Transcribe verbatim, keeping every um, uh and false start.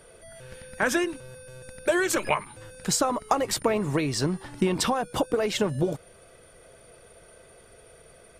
As in, there isn't one. For some unexplained reason, the entire population of Water...